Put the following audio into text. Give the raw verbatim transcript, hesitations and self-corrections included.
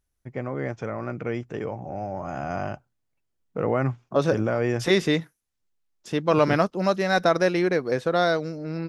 Es que no, que cancelaron la entrevista. Y yo, "Oh, ah". Pero bueno, O así sea, es la vida. sí, sí. Sí, por lo menos uno tiene la tarde libre. Eso era un, un-